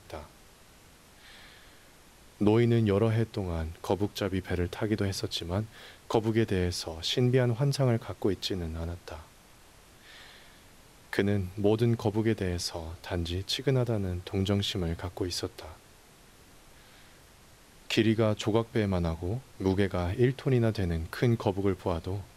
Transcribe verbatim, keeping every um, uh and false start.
노인은 여러 해 동안 거북잡이 배를 타기도 했었지만 거북에 대해서 신비한 환상을 갖고 있지는 않았다. 그는 모든 거북에 대해서 단지 치근하다는 동정심을 갖고 있었다. 길이가 조각배에만 하고 무게가 일 톤이나 되는 큰 거북을 보아도